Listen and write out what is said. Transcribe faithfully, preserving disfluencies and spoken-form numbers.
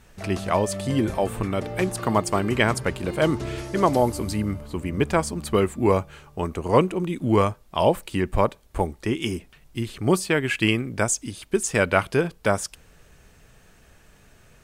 Aus Kiel auf hunderteins Komma zwei Megahertz bei Kiel F M, immer morgens um sieben sowie mittags um zwölf Uhr und rund um die Uhr auf kielpod punkt de. Ich muss ja gestehen, dass ich bisher dachte, dass